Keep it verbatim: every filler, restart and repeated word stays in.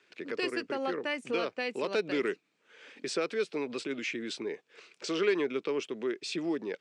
которые То есть это латать, да, латать, латать дыры. И, соответственно, до следующей весны. К сожалению, для того, чтобы сегодня